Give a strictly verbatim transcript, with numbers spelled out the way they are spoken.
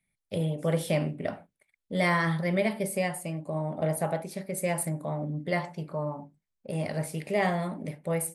Eh, por ejemplo, las remeras que se hacen con, o las zapatillas que se hacen con plástico eh, reciclado, después